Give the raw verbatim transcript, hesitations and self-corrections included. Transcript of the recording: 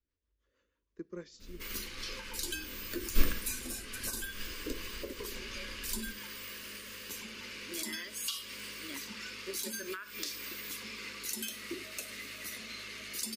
Ты прости. Yes. Yeah. This is the market.